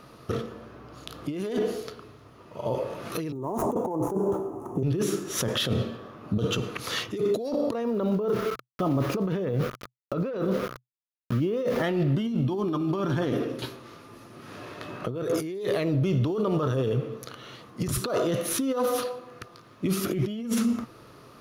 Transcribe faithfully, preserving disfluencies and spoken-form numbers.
ये है last concept in this section. बच्चों, ये को प्राइम नंबर का मतलब है अगर ए एंड बी दो नंबर है, अगर ए एंड बी दो नंबर है, इसका H C F if it is